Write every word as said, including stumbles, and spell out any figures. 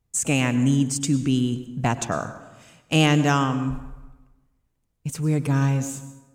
scan needs to be better. And um, it's weird, guys.